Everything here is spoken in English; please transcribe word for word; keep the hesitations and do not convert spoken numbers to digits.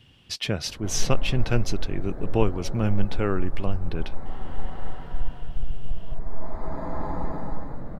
his chest with such intensity that the boy was momentarily blinded.